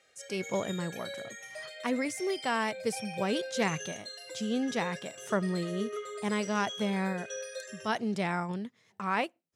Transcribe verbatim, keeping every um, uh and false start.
staple in my wardrobe. I recently got this white jacket, jean jacket from Lee, and I got their button down. I